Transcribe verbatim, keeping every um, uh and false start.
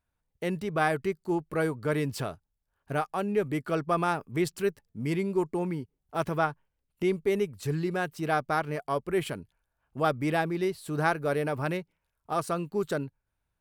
एन्टिबायोटिकको प्रयोग गरिन्छ र अन्य विकल्पमा विस्तृत मिरिङ्गोटोमी अथवा टिम्पेनिक झिल्लीमा चिरा पार्ने अपरेसन वा बिरामीले सुधार गरेन भने असङ्कुचन